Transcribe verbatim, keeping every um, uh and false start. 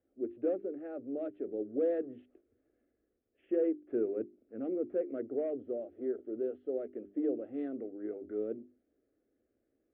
which doesn't have much of a wedged shape to it. And I'm going to take my gloves off here for this so I can feel the handle real good.